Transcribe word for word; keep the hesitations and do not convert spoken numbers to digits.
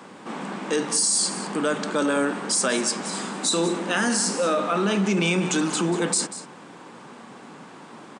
its to that color size. So as uh, unlike the name drill through, it's